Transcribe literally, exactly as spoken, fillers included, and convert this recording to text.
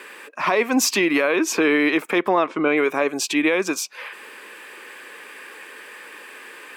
Haven Studios, who, if people aren't familiar with Haven Studios, it's